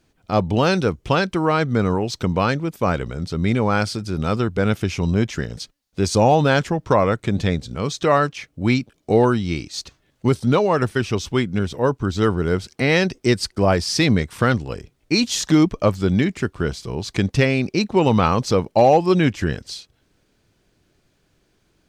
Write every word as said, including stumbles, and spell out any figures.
A blend of plant-derived minerals combined with vitamins, amino acids, and other beneficial nutrients. This all-natural product contains no starch, wheat, or yeast, with no artificial sweeteners or preservatives, and it's glycemic friendly. Each scoop of the NutriCrystals contain equal amounts of all the nutrients.